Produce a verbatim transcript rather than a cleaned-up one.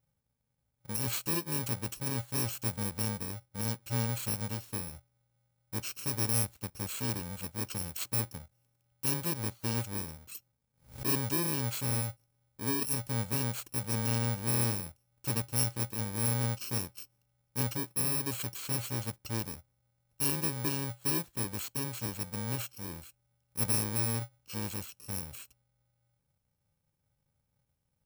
was a statement of the twenty-first of November, nineteen seventy-four, which triggered off the proceedings of which I had spoken, ended with these words: "In doing so, we are convinced of remaining loyal to the Catholic and Roman Church and to all the successors of Peter, and of being faithful dispensers of the mysteries of our Lord Jesus Christ."